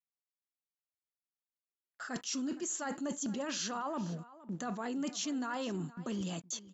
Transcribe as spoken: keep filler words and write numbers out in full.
хочу написать на тебя жалобу давай начинаем блять